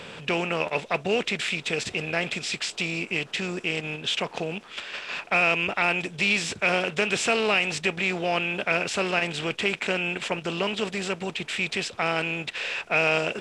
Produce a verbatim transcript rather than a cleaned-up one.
donor of aborted fetus in nineteen sixty-two in Stockholm. Um, and these, uh, then the cell lines, W one uh, cell lines were taken from the lungs of these aborted fetus, and uh,